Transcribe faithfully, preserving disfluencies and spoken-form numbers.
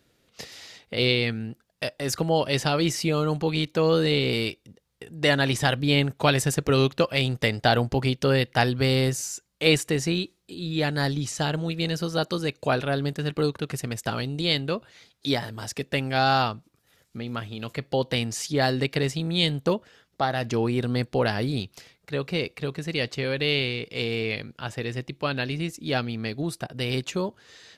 Eh, es como esa visión un poquito de, de analizar bien cuál es ese producto e intentar un poquito de tal vez este sí y analizar muy bien esos datos de cuál realmente es el producto que se me está vendiendo y además que tenga, me imagino que potencial de crecimiento para yo irme por ahí. Creo que, creo que sería chévere eh, hacer ese tipo de análisis y a mí me gusta. De hecho,